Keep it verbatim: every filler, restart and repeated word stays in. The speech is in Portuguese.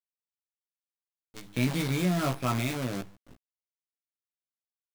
E quem diria, né, o Flamengo